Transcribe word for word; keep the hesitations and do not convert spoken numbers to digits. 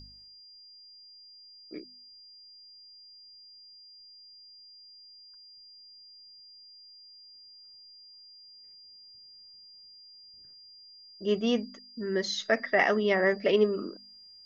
جديد مش فاكرة قوي يعني، أنا تلاقيني م-